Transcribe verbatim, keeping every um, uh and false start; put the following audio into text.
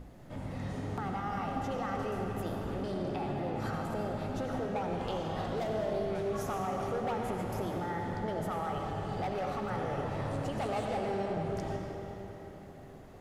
มาได้ที่ร้านลินจิบีแอนด์บลูคาเฟ่ที่คูบอนเองเลยซอยคูบอนสี่สิบสี่มาหนึ่งซอยแล้วเลี้ยวเข้ามาเลยที่จอดรถอย่าลืม